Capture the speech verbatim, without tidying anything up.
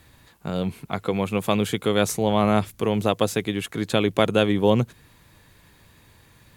Um, ako možno fanúšikovia Slovana v prvom zápase, keď už kričali Pardaví von.